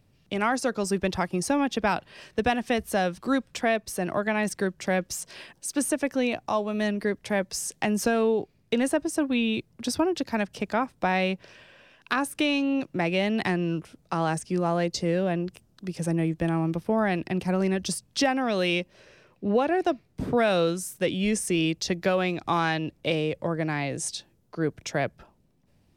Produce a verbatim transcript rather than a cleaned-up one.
In our circles, we've been talking so much about the benefits of group trips and organized group trips, specifically all-women group trips. And so in this episode, we just wanted to kind of kick off by asking Megan, and I'll ask you, Lale, too, and because I know you've been on one before, and, and Catalina, just generally, what are the pros that you see to going on a organized group trip?